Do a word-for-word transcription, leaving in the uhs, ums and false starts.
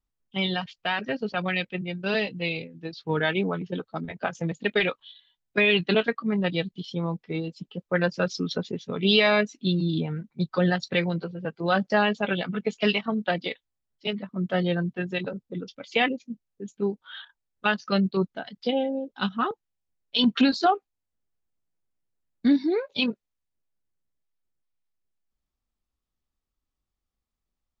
en las tardes, o sea, bueno, dependiendo de, de, de su horario, igual y se lo cambia cada semestre, pero, pero yo te lo recomendaría hartísimo que sí que fueras a sus asesorías y, em, y con las preguntas, o sea, tú vas ya desarrollando, porque es que él deja un taller, ¿sí? Él deja un taller antes de los, de los parciales, entonces tú vas con tu taller, ajá, e incluso, ujú, in-